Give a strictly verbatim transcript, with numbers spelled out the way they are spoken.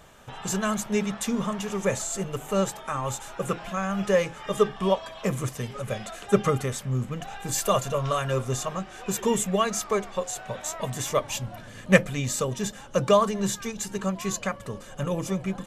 has announced nearly two hundred arrests in the first hours of the planned day of the Block Everything event. The protest movement that started online over the summer has caused widespread hotspots of disruption. Nepalese soldiers are guarding the streets of the country's capital and ordering people